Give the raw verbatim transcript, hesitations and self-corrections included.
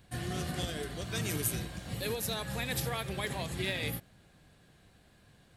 What venue was it? It was uh, Planet Frog in Whitehall, P A.